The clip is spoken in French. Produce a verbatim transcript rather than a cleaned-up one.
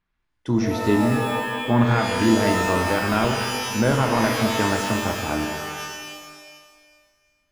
Tout juste élu, Konrad Wilhelm von Wernau meurt avant la confirmation papale.